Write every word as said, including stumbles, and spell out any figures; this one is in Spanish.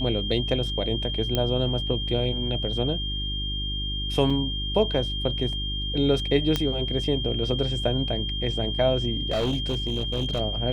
como de los veinte a los cuarenta, que es la zona más productiva de una persona, son pocas, porque es- los que ellos iban creciendo, los otros están entan- estancados y adultos y no pueden trabajar.